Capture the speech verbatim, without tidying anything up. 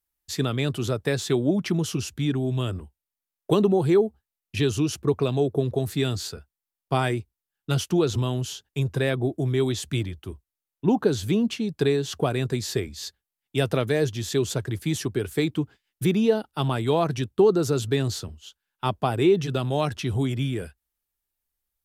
ensinamentos até seu último suspiro humano. Quando morreu, Jesus proclamou com confiança: Pai, nas tuas mãos entrego o meu espírito. Lucas vinte e três, quarenta e seis. E através de seu sacrifício perfeito, viria a maior de todas as bênçãos. A parede da morte ruiria.